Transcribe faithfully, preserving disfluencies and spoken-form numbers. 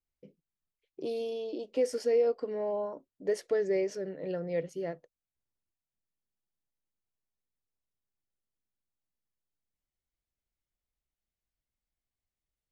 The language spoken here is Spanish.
¿Y, y qué sucedió como después de eso en, en la universidad?